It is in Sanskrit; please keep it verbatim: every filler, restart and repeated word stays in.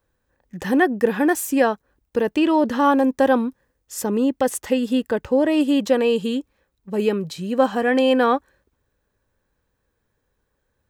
धनग्रहणस्य प्रतिरोधानन्तरं समीपस्थैः कठोरैः जनैः वयं जीवहरणेन